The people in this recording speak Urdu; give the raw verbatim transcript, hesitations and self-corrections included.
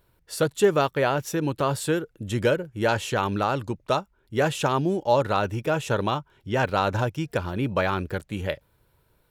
سچے واقعات سے متاثر جگر یا شیام لال گپتا یا شامو اور رادھیکا شرما یا رادھا کی کہانی بیان کرتی ہے۔